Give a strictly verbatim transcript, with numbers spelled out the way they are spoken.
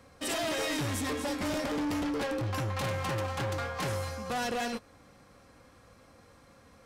Baran